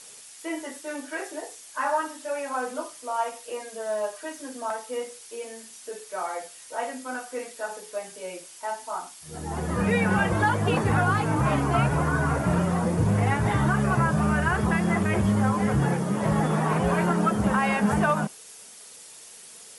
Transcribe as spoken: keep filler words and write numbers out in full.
Since it's soon Christmas, I want to show you how it looks like in the Christmas market in Stuttgart, right in front of Königsgasse twenty-eight. Have fun! Do you want something to like I am so